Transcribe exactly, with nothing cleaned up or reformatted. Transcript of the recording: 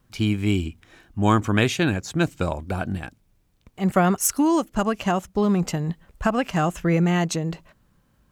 T V. More information at smithville dot net. And from School of Public Health Bloomington, Public Health Reimagined.